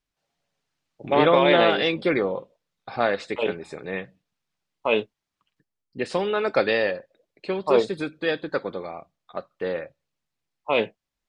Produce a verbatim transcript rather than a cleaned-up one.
なかいろんなか会えないですね。な遠距離を、はい、してきはい。たんですよね。はい。で、そんな中で、共通はい。してずっとやってたことがあって、はい。